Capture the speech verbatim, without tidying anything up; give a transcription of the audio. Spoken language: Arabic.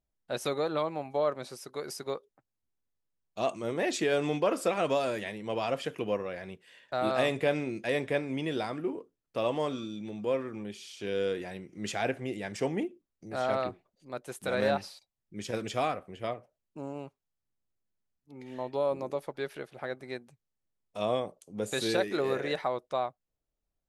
السجق اللي هو الممبار، مش السجق السجق. اه ما ماشي، الممبار الصراحه انا بقى يعني ما بعرفش شكله بره يعني. اه. ايا كان ايا كان مين اللي عامله، طالما الممبار مش يعني مش عارف مين، يعني مش امي، مش اه، هاكله. ما بامانه، تستريحش. مش ه... مش هعرف مش هعرف. امم. موضوع النظافة بيفرق في الحاجات دي جدا. اه في بس الشكل آه، والريحة والطعم.